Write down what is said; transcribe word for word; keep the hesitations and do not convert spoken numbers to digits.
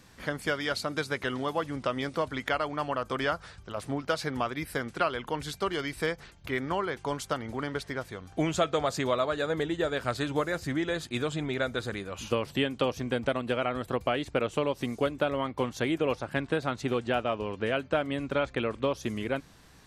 Agencia días antes de que el nuevo ayuntamiento aplicara una moratoria de las multas en Madrid Central. El consistorio dice que no le consta ninguna investigación. Un salto masivo a la valla de Melilla deja seis guardias civiles y dos inmigrantes heridos. doscientos intentaron llegar a nuestro país, pero solo cincuenta lo han conseguido. Los agentes han sido ya dados de alta, mientras que los dos inmigrantes